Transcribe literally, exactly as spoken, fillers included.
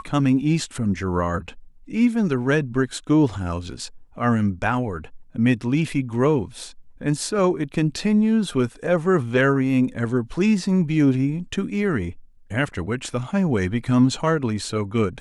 coming east from Girard. Even the red brick schoolhouses are embowered amid leafy groves, and so it continues with ever-varying, ever-pleasing beauty to Erie, after which the highway becomes hardly so good.